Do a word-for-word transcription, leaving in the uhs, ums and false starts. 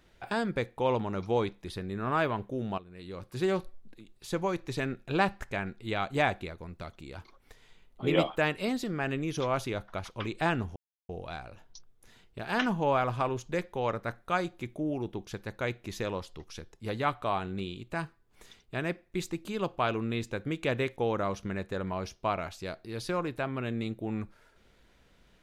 M P kolme voitti sen, niin on aivan kummallinen jo, että se, jo, se voitti sen lätkän ja jääkiekon takia. Oh, Nimittäin joo. ensimmäinen iso asiakas oli N H L. Ja N H L halusi dekoodata kaikki kuulutukset ja kaikki selostukset ja jakaa niitä. Ja ne pisti kilpailun niistä, että mikä dekoodausmenetelmä olisi paras. Ja, ja se oli tämmöinen niin kuin